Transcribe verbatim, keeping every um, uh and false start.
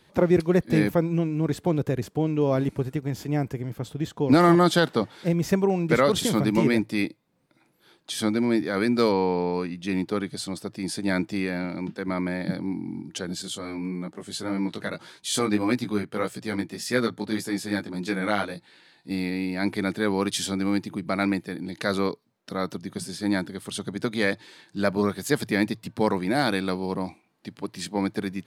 Tra virgolette, eh, non, non rispondo a te, rispondo all'ipotetico insegnante che mi fa sto discorso. No, no, no, certo. E mi sembra un discorso Però ci sono infantile. dei momenti, ci sono dei momenti, avendo i genitori che sono stati insegnanti, è un tema a me, cioè nel senso è una professione a me molto cara. Ci sono dei momenti in cui però effettivamente, sia dal punto di vista degli insegnanti, ma in generale, e anche in altri lavori, ci sono dei momenti in cui banalmente, nel caso tra l'altro di questo insegnante, che forse ho capito chi è, la burocrazia effettivamente ti può rovinare il lavoro. Ti, può, ti si può mettere di